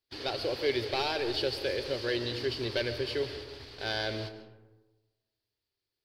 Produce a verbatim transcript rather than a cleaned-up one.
That sort of food is bad, it's just that it's not very nutritionally beneficial. Um,